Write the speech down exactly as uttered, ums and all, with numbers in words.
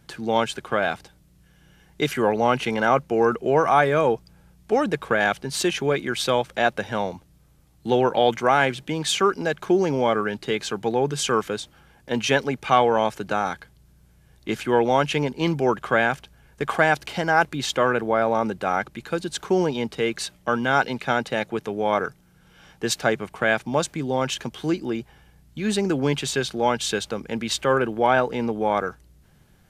to launch the craft. If you are launching an outboard or I O, board the craft and situate yourself at the helm. Lower all drives, being certain that cooling water intakes are below the surface, and gently power off the dock. If you are launching an inboard craft, the craft cannot be started while on the dock because its cooling intakes are not in contact with the water. This type of craft must be launched completely using the winch assist launch system and be started while in the water.